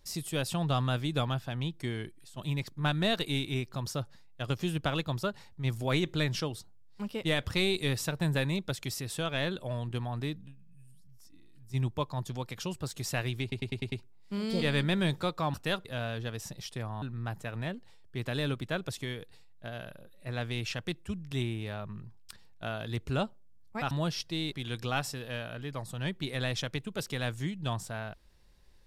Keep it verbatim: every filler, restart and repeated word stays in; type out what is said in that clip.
situations dans ma vie, dans ma famille, que sont inexp... ma mère est, est comme ça. Elle refuse de parler comme ça, mais voyait plein de choses. Okay. Et après euh, certaines années, parce que ses sœurs, elles, ont demandé « dis-nous pas quand tu vois quelque chose » parce que c'est arrivé. Okay. Il y avait même un cas quand euh, j'avais, j'étais en maternelle, puis elle est allée à l'hôpital parce que euh, elle avait échappé tous les, euh, euh, les plats. Ouais. Moi, j'étais... Puis le glace euh, allait dans son œil, puis elle a échappé tout parce qu'elle a vu dans sa...